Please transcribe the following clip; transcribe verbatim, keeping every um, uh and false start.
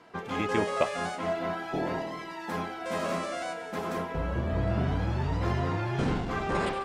入れておくか。